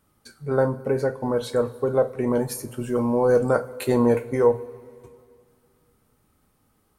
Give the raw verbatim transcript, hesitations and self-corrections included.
La empresa comercial fue la primera institución moderna que emergió.